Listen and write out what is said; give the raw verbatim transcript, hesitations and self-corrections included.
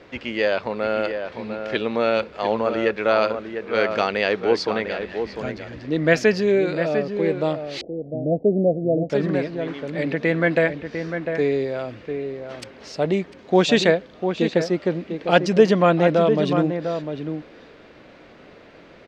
ਕੀ ਹੈ ਹੁਣ ਹੁਣ ਫਿਲਮ ਆਉਣ ਵਾਲੀ ਹੈ, ਜਿਹੜਾ ਗਾਣੇ ਆਏ ਬਹੁਤ ਸੋਹਣੇ ਗਾਏ, ਬਹੁਤ ਸੋਹਣੇ ਗਾਣੇ। ਨਹੀਂ ਮੈਸੇਜ ਮੈਸੇਜ ਕੋਈ ਇਦਾਂ ਮੈਸੇਜ ਮੈਸੇਜ ਵਾਲੀ ਫਿਲਮ ਨਹੀਂ, ਐਂਟਰਟੇਨਮੈਂਟ ਹੈ ਐਂਟਰਟੇਨਮੈਂਟ ਹੈ ਤੇ ਸਾਡੀ ਕੋਸ਼ਿਸ਼ ਹੈ ਕੋਸ਼ਿਸ਼ ਅਸੀਂ ਅੱਜ ਦੇ ਜ਼ਮਾਨੇ ਦਾ ਮਜਨੂ